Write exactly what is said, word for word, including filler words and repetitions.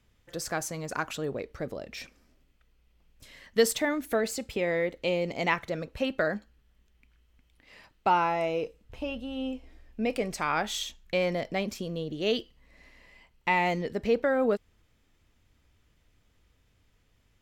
discussing is actually white privilege. This term first appeared in an academic paper by Peggy McIntosh in nineteen eighty-eight, and the paper was